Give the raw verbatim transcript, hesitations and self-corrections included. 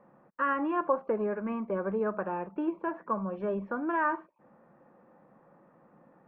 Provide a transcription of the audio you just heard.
Anya posteriormente abrió para artistas como Jason Mraz,